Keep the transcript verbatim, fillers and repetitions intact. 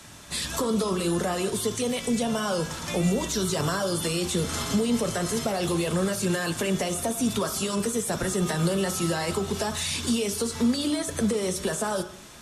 Con W Radio usted tiene un llamado, o muchos llamados de hecho, muy importantes para el gobierno nacional frente a esta situación que se está presentando en la ciudad de Cúcuta y estos miles de desplazados.